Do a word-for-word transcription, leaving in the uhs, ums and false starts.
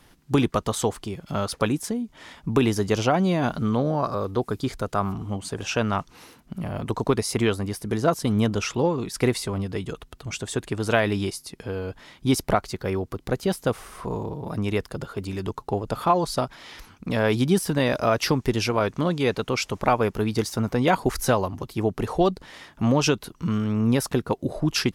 Были потасовки э, с полицией, были задержания, но э, до каких-то там, ну, совершенно, э, до какой-то серьезной дестабилизации не дошло, и, скорее всего, не дойдет, потому что все-таки в Израиле есть, э, есть практика и опыт протестов, э, они редко доходили до какого-то хаоса. Э, единственное, о чем переживают многие, это то, что правое правительство Нетаньяху в целом, вот его приход может м, несколько ухудшить